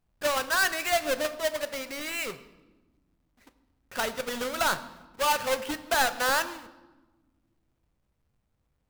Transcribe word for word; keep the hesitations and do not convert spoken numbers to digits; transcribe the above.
ก่อนหน้านี้ก็ยังเหมือนทำตัวปกติดีใครจะไปรู้ล่ะว่าเขาคิดแบบนั้น